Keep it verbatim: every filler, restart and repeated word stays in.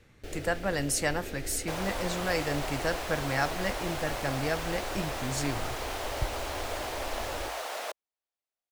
L'Entitat Valenciana Flexible és una identitat permeable, intercanviable, inclusiva.